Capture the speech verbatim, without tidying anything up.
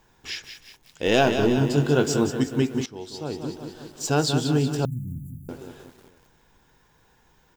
Eğer dayını takarak sana hükmetmiş olsaydı, sen sözüme itaat